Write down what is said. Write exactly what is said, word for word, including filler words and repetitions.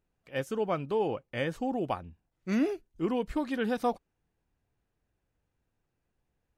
S로반도 에소로반으로 응? 표기를 해서